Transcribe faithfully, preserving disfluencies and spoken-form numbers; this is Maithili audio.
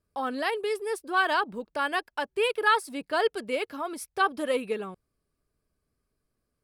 ऑनलाइन बिजनेस द्वारा भुगतानक एतेक रास विकल्प देखि हम स्तब्ध रहि गेलहुँ।